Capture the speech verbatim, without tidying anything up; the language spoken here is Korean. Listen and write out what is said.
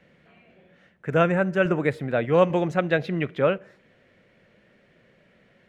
그 다음에 한 절 더 보겠습니다. 요한복음 삼 장 십육 절.